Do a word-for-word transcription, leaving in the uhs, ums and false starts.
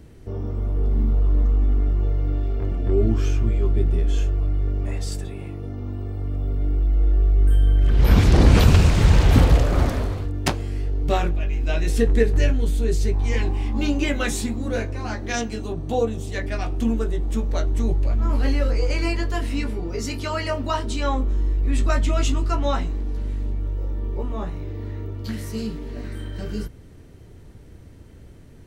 Eu ouço e obedeço, mestre. Barbaridade! Se perdermos o Ezequiel, ninguém mais segura aquela gangue do Boris e aquela turma de chupa-chupa. Não, Galil, ele ainda tá vivo. O Ezequiel, ele é um guardião. E os guardiões nunca morrem. Ou morrem. Não sei. Talvez...